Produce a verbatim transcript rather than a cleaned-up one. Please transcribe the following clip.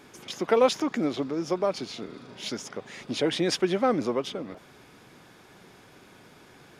Sztuka dla sztuki, no, żeby zobaczyć wszystko. Niczego się nie spodziewamy, zobaczymy.